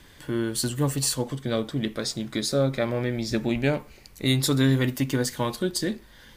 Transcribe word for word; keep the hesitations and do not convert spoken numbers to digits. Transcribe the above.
Euh, Sasuke en fait il se rend compte que Naruto il est pas si nul que ça, carrément même il se débrouille bien. Et il y a une sorte de rivalité qui va se créer entre eux, tu sais.